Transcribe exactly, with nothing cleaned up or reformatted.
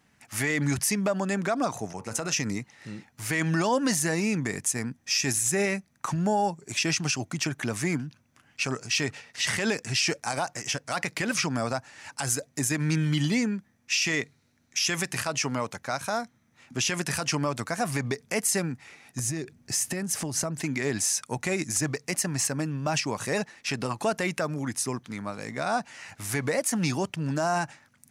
והם יוצאים בהמונים גם לרחובות, לצד השני, והם לא מזהים בעצם שזה כמו כשיש משרוקית של כלבים, שרק הכלב שומע אותה, אז זה מין מילים ששבט אחד שומע אותה ככה, ושבט אחד שומע אותו ככה, ובעצם זה stands for something else, אוקיי? זה בעצם מסמן משהו אחר, שדרכו אתה היית אמור לצלול פנימה רגע, ובעצם נראות תמונה